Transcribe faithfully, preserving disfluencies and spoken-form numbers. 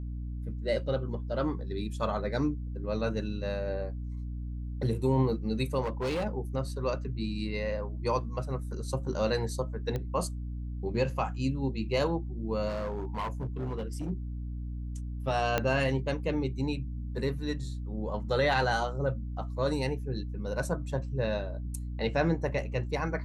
في ابتدائي الطالب المحترم اللي بيجيب شعر على جنب، الولد ال- اللي هدومه نظيفة ومكوية، وفي نفس الوقت بي... وبيقعد مثلا في الصف الأولاني الصف التاني في الفصل، وبيرفع إيده وبيجاوب و- ومعروف من كل المدرسين. فده يعني فاهم كان مديني بريفليج وأفضلية على أغلب أقراني يعني في في المدرسة بشكل، يعني فاهم أنت ك- كان في عندك